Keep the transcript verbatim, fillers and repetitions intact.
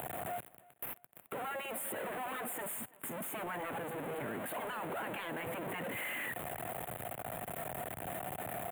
Who needs, who wants to see what happens with the hearings? Although, again, I think that